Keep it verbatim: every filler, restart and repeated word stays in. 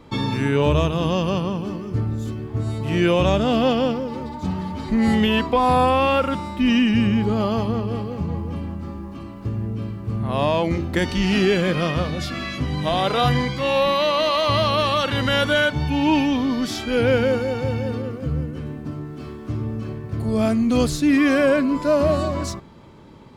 Llorarás, llorarás mi partida, aunque quieras arrancarme de tu ser. Cuando sientas